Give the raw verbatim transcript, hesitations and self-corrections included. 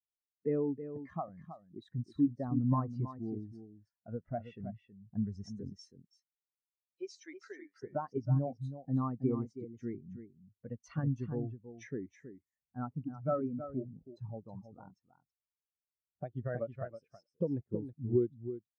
build a current which can sweep down the mightiest walls of oppression and resistance. History proves that that is not an idealistic dream, but a tangible truth. And I think it's very important to hold on to that. Thank you very much, Dominic Wood.